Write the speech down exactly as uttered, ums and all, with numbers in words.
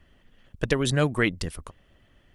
But there was no great difficulty.